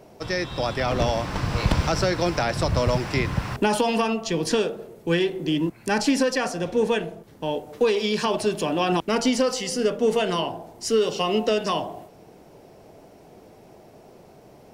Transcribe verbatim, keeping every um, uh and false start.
这大条路，啊，所以讲大家速度拢紧。那双方九侧为零。那汽车驾驶的部分哦，位依号志转弯哈。那机车骑士的部分哈是黄灯哈。